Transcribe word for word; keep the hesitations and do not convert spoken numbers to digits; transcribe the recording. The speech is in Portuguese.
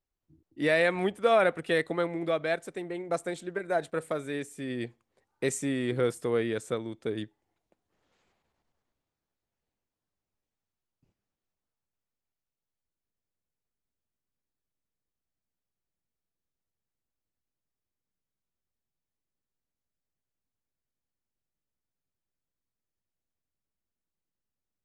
E aí é muito da hora, porque como é um mundo aberto, você tem bem bastante liberdade pra fazer esse esse hustle aí, essa luta aí.